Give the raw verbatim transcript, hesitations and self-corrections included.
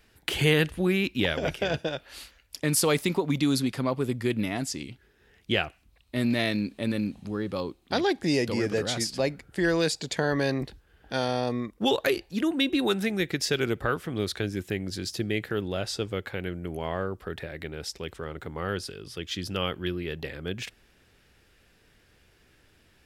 Can't we? Yeah, we can. And so I think what we do is we come up with a good Nancy. Yeah. And then and then worry about... Like, I like the idea that the she's like fearless, determined. Um, well, I you know, maybe one thing that could set it apart from those kinds of things is to make her less of a kind of noir protagonist like Veronica Mars is. Like, she's not really a damaged